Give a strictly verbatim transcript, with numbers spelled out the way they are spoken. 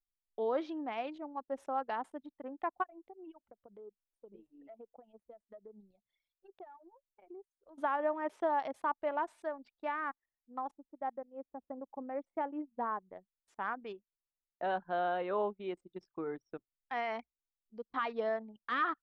Hoje, em média, uma pessoa gasta de trinta a quarenta mil para poder poder, Sim. eh, reconhecer a cidadania. Então, eles usaram essa essa apelação de que: "Ah, nossa cidadania está sendo comercializada", sabe? Aham, eu ouvi esse discurso. É, do Tajani. "Ah,